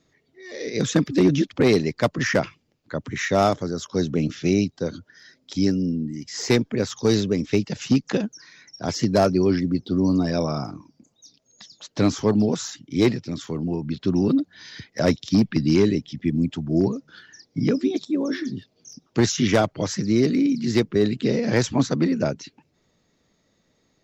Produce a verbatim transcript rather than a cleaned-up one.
eu sempre tenho dito para ele, caprichar. Caprichar, fazer as coisas bem feitas, que sempre as coisas bem feitas ficam. A cidade hoje de Bituruna, ela transformou-se, ele transformou Bituruna, a equipe dele, a equipe muito boa, e eu vim aqui hoje prestigiar a posse dele e dizer para ele que é a responsabilidade.